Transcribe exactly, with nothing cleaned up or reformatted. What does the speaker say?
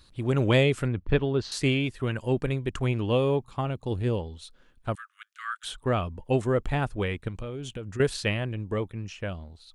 He went away from the pitiless sea through an opening between low conical hills, covered with dark scrub, over a pathway composed of drift sand and broken shells.